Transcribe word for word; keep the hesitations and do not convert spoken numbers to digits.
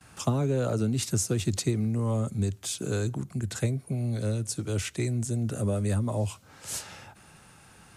Frage, also nicht, dass solche Themen nur mit äh, guten Getränken äh, zu überstehen sind, aber wir haben auch